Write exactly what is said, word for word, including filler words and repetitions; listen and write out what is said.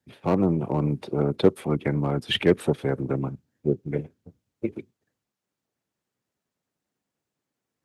Pfannen und, äh, Töpfe gern mal sich gelb verfärben, wenn man